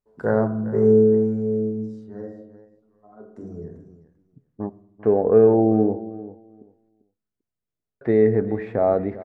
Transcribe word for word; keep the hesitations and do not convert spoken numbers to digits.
Cabeça geladeira. Então, eu ter rebuchado e